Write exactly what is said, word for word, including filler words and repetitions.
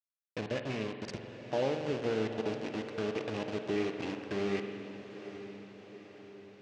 And that means all of the variables that you create and all the data that you create